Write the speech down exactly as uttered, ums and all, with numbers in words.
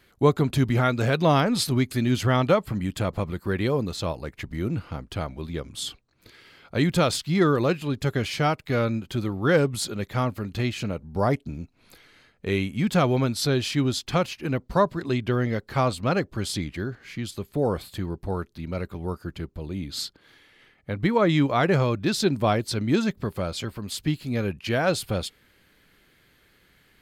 Welcome to Behind the Headlines, the weekly news roundup from Utah Public Radio and the Salt Lake Tribune. I'm Tom Williams. A Utah skier allegedly took a shotgun to the ribs in a confrontation at Brighton. A Utah woman says she was touched inappropriately during a cosmetic procedure. She's the fourth to report the medical worker to police. And B Y U Idaho disinvites a music professor from speaking at a jazz festival.